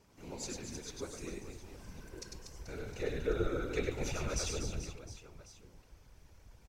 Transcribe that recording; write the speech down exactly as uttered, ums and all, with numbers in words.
Comment c'est exploité, euh, quelle, euh, quelle confirmation.